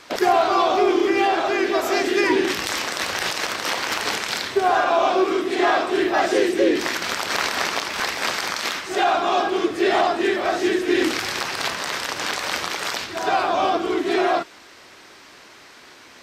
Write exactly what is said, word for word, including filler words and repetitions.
Siamo tutti antifascisti! Siamo tutti antifascisti! Siamo tutti antifascisti! Siamo tutti antifascisti!